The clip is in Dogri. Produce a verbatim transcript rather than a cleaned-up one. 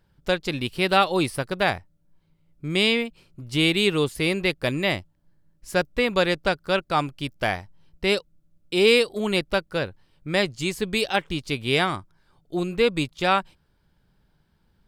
पत्तर च लिखे दा होई सकदा ऐ, "में जेरी रोसेन दे कन्नै सत्तें ब'रें तक्कर कम्म कीता ऐ ते एह् हुनै तक्कर में जिस बी हट्टी च गेआ आं, उं'दे बिच्चा